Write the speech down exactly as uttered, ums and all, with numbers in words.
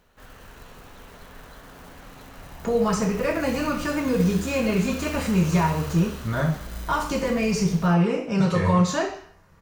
που μας επιτρέπει να γίνουμε πιο δημιουργικοί, ενεργοί και παιχνιδιάρικοι. Ναι. Αυτή η eme ise έχει πάλι, είναι okay. Το concept.